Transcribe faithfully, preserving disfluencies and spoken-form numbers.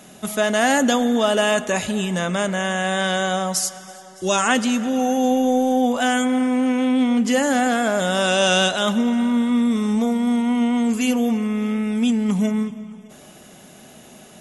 فنادوا ولا تحين مناص وعجبوا أن جاءهم منذر